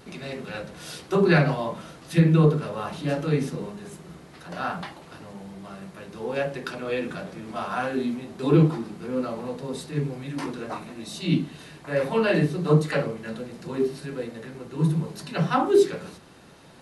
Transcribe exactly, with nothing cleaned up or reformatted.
いけないのかなと。特にあの船頭とかは日雇い層ですからあの、まあ、やっぱりどうやって金を得るかっていう、まあ、ある意味努力のようなものを通しても見ることができるし、本来ですとどっちかの港に統一すればいいんだけども、どうしても月の半分しか貸す。